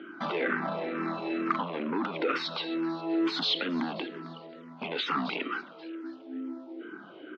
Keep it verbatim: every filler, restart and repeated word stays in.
There, on a mote of dust, suspended in a sunbeam.